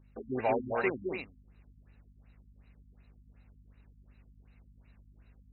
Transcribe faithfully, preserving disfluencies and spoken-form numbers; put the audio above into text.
We've all already seen.